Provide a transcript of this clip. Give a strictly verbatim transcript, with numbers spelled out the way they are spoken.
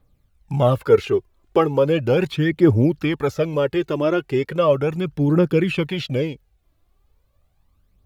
માફ કરશો, પણ મને ડર છે કે હું તે પ્રસંગ માટે તમારા કેકના ઓર્ડરને પૂર્ણ કરી શકીશ નહીં.